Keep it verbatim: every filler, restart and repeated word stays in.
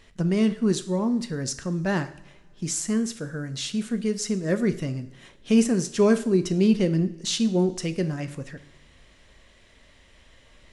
The man who has wronged her has come back. He sends for her, and she forgives him everything, and hastens joyfully to meet him, and she won't take a knife with her.